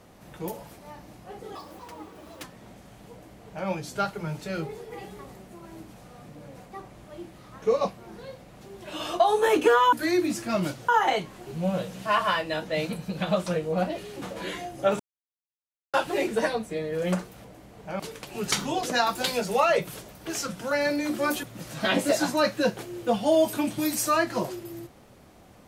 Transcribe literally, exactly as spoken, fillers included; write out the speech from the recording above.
Cool. I only stuck them in two. Cool. Oh my god! The baby's coming. God. What? Haha, nothing. I was like, what? I was happening because I don't see anything. What's cool is happening is life. This is a brand new bunch of. This is like the the whole complete cycle.